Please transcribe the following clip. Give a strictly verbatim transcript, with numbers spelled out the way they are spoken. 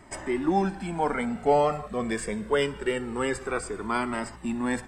El último rincón donde se encuentren nuestras hermanas y nuestros